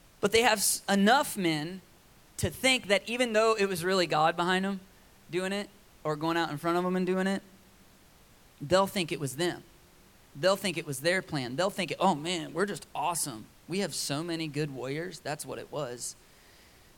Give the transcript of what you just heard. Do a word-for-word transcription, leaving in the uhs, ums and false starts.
But they have enough men to think that even though it was really God behind them doing it, or going out in front of them and doing it, they'll think it was them. They'll think it was their plan. They'll think, oh man, we're just awesome. We have so many good warriors. That's what it was.